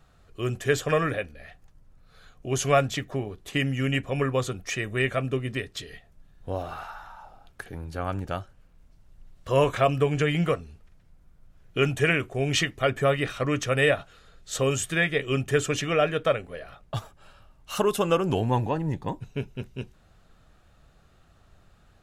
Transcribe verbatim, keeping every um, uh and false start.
은퇴 선언을 했네. 우승한 직후 팀 유니폼을 벗은 최고의 감독이 됐지. 와, 굉장합니다. 더 감동적인 건 은퇴를 공식 발표하기 하루 전에야 선수들에게 은퇴 소식을 알렸다는 거야. 아, 하루 전날은 너무한 거 아닙니까?